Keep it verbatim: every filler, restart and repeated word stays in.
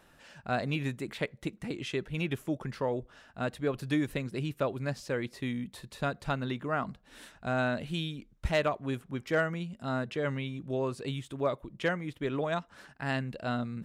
Uh, he needed a dic dictatorship. He needed full control uh, to be able to do the things that he felt was necessary to to turn the league around. Uh, he paired up with with Jeremy. Uh, Jeremy was he used to work with, Jeremy used to be a lawyer, and um,